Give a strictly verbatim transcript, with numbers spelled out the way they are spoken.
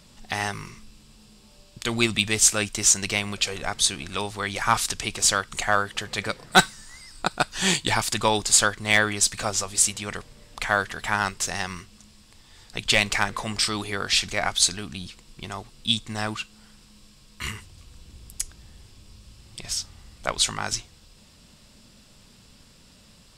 Um, there will be bits like this in the game which I absolutely love, where you have to pick a certain character to go. You have to go to certain areas because obviously the other character can't. Um, like Jen can't come through here, or she'll get absolutely, you know, eaten out. Yes, that was from Mazzy.